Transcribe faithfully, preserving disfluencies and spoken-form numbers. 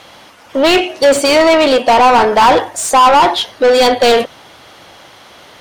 Rip decide debilitar a Vandal Savage mediante el